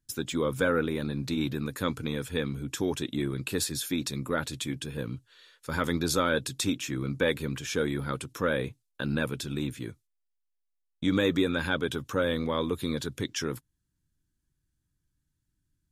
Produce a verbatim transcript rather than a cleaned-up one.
that you are verily and indeed in the company of him who taught it you, and kiss his feet in gratitude to him, for having desired to teach you, and beg him to show you how to pray, and never to leave you. You may be in the habit of praying while looking at a picture of